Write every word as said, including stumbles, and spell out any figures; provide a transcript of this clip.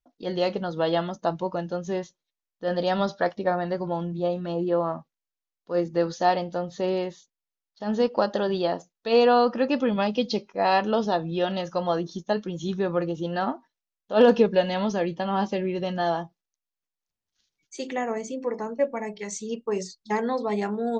y el día que nos vayamos tampoco, entonces tendríamos prácticamente como un día y medio pues de usar, entonces chance cuatro días, pero creo que primero hay que checar los aviones, como dijiste al principio, porque si no, todo lo que planeamos ahorita no va a servir de nada. Sí, claro, es importante para que así pues ya nos vayamos